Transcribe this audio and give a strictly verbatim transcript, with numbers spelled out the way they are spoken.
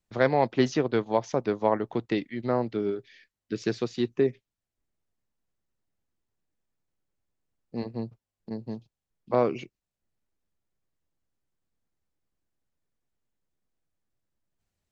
Vraiment un plaisir de voir ça, de voir le côté humain de, de ces sociétés. Mhm, mhm. Bah, je-